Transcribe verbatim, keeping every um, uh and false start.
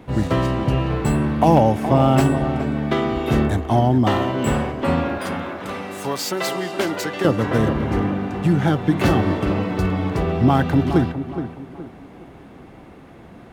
all fine and all mine. For since we've been together, baby, you have become my complete